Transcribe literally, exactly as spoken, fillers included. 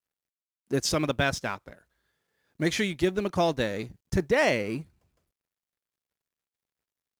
It's some of the best out there. Make sure you give them a call today. Today,